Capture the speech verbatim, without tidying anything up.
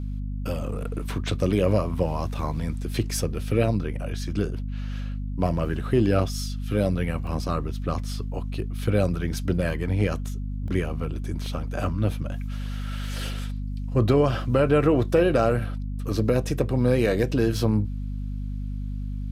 uh, fortsätta leva var att han inte fixade förändringar i sitt liv. Mamma ville skiljas, förändringar på hans arbetsplats och förändringsbenägenhet blev väldigt intressant ämne för mig. Och då började jag rota i det där och så började jag titta på mitt eget liv som